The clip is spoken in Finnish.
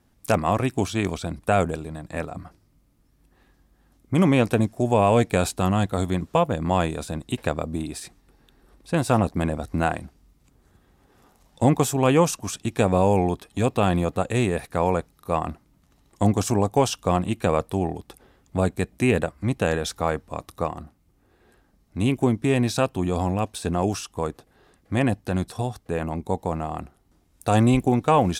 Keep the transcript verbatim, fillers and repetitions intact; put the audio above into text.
Tämä on Riku Siivosen täydellinen elämä. Minun mieltäni kuvaa oikeastaan aika hyvin Pave Maijasen Ikävä biisi. Sen sanat menevät näin. Onko sulla joskus ikävä ollut jotain, jota ei ehkä olekaan? Onko sulla koskaan ikävä tullut, vaikka et tiedä, mitä edes kaipaatkaan? Niin kuin pieni satu, johon lapsena uskoit, menettänyt hohteen on kokonaan. Tai niin kuin kaunis